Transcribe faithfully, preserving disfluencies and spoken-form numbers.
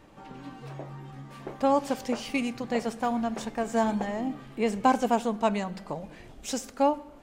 To, co w tej chwili tutaj zostało nam przekazane, jest bardzo ważną pamiątką. Wszystko